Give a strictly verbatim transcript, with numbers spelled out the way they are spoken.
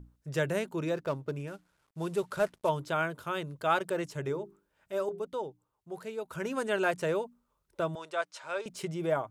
जॾहिं कुरियर कंपनीअ मुंहिंजो ख़त पहुचाइण खां इंकार करे छॾियो ऐं उबतो मूंखे इहो खणी वञण लाइ चयो, त मुंहिंजा छह ई छिॼी विया।